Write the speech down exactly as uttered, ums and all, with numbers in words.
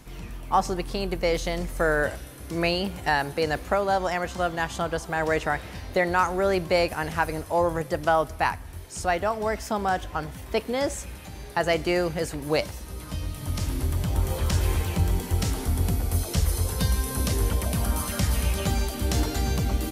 Also the bikini division for me, um, being the pro level, amateur level, national level, doesn't matter where you are, they're not really big on having an overdeveloped back. So I don't work so much on thickness as I do his width.